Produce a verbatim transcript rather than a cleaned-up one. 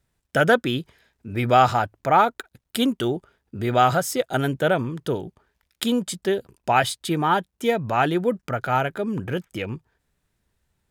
तदपि विवाहात् प्राक् किन्तु विवाहस्य अनन्तरं तु किञ्चित् पाश्चिमात्यबालिवुड् प्रकारकं नृत्यं